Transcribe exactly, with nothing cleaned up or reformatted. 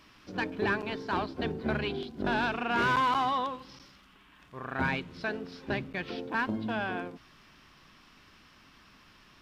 Da klang es aus dem Trichter raus, reizendste Gestatter.